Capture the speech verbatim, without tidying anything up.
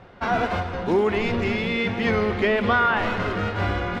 Uniti più che mai